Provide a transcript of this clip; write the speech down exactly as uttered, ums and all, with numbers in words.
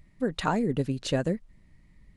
We're tired of each other.